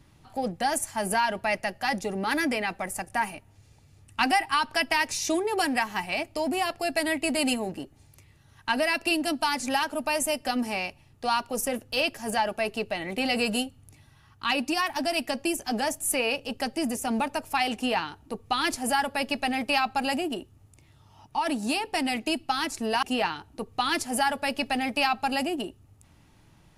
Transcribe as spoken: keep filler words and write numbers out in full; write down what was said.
आपको दस हजार रुपए तक का जुर्माना देना पड़ सकता है। अगर आपका टैक्स शून्य बन रहा है तो भी आपको ये पेनल्टी देनी होगी। अगर आपकी इनकम पांच लाख रुपए से कम है तो आपको सिर्फ एक हजार रुपए की पेनल्टी लगेगी। आईटीआर अगर इकतीस अगस्त से इकतीस दिसंबर तक फाइल किया तो पांच हजार रुपए की पेनल्टी आप पर लगेगी, और यह पेनल्टी पांच लाख किया तो पांच हजार रुपए की पेनल्टी आप पर लगेगी।